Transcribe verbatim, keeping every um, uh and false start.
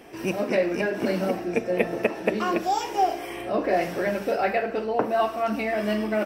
Okay, we gotta clean up this thing. I did it. Okay, we're gonna put. I gotta put a little milk on here, and then we're gonna.